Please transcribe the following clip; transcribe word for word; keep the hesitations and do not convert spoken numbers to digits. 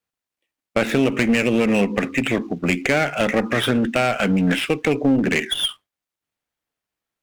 Va ser la primera dona del Partit Republicà a representar a Minnesota al Congrés.